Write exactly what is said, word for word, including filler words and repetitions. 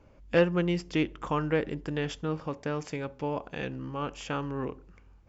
Ernani Street Conrad International Hotel Singapore and Martlesham Road